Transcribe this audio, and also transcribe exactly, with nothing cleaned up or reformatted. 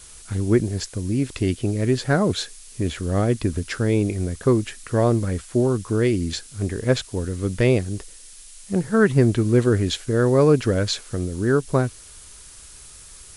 I witnessed the leave-taking at his house, his ride to the train in the coach drawn by four greys under escort of a band, and heard him deliver his farewell address from the rear platform.